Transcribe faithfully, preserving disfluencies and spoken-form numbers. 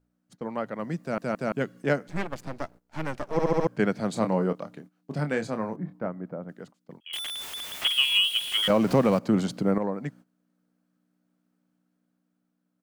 aikana mitään. Ja, ja selvästi häntä, häneltä odottiin, että hän sanoo jotakin. Mutta hän ei sanonut yhtään mitään sen keskustelun. Ja oli todella tylsistyneen oloinen. Niin